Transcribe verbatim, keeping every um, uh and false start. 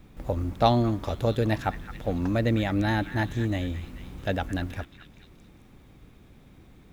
ผมต้องขอโทษด้วยนะครับผมไม่ได้มีอำนาจหน้าที่ในระดับนั้นครับ